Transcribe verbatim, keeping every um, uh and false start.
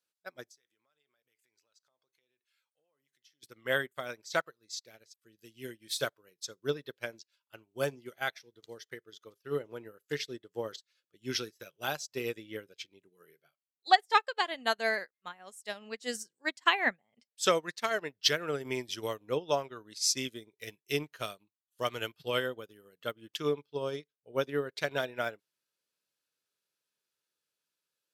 That might save you money, it might make things less complicated, or you could choose the married filing separately status for the year you separate. So it really depends on when your actual divorce papers go through and when you're officially divorced, but usually it's that last day of the year that you need to worry about. Let's talk about another milestone, which is retirement. So retirement generally means you are no longer receiving an income from an employer, whether you're a W two employee or whether you're a ten ninety-nine employee.